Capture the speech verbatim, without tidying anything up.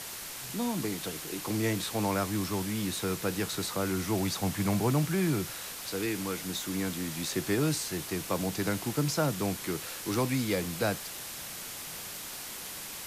Non, mais combien ils seront dans la rue aujourd'hui? Ça veut pas dire que ce sera le jour où ils seront plus nombreux non plus. Vous savez, moi, je me souviens du, du C P E, c'était pas monté d'un coup comme ça. Donc, euh, aujourd'hui, il y a une date